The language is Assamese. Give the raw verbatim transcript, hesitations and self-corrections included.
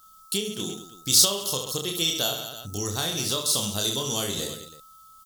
কিন্তু পিছল খটখটিকেইটা বুঢ়াই নিজক চম্ভালিব নোৱাৰিলে।